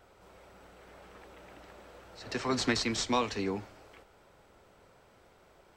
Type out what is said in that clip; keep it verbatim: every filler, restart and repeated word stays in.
The difference may seem small to you,